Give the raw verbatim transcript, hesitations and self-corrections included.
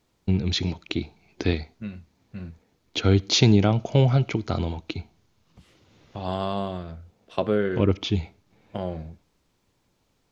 음식 먹기 대 음, 음. 절친이랑 콩 한쪽 나눠 먹기. 아, 밥을, 어렵지? 어,